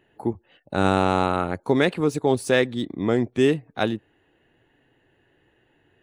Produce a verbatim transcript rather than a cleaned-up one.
Ah, como é que você consegue manter ali